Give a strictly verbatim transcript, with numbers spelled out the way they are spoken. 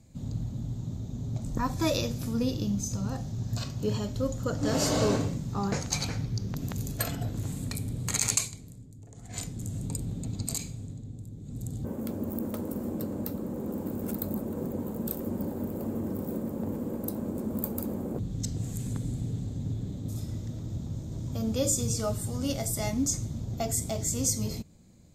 After it's fully installed, you have to put the stove on. And this is your fully ascent x-axis with